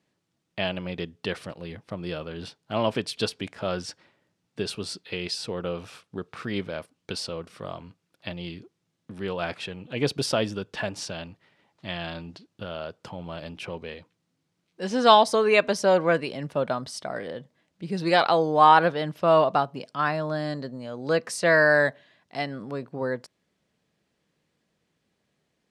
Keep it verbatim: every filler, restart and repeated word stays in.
animated differently from the others. I don't know if it's just because this was a sort of reprieve episode from any real action, I guess, besides the Tensen and uh, Toma and Chobei. This is also the episode where the info dump started, because we got a lot of info about the island and the elixir and like where it's